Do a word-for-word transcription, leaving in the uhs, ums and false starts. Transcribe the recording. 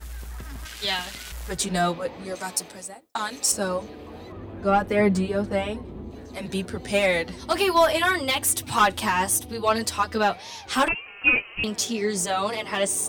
Yeah. But you know what you're about to present on, so go out there, do your thing, and be prepared. Okay, well, in our next podcast, we want to talk about how to get into your zone and how to